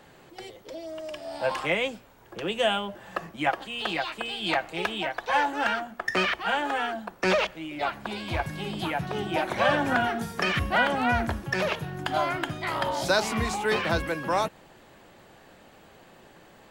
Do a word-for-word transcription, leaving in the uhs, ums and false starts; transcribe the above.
Okay, here we go. Yucky, yucky, yucky, yuck. Uh-huh. Uh-huh. Yucky, yucky, yucky, yuck. Uh-huh. Uh-huh. Sesame Street has been brought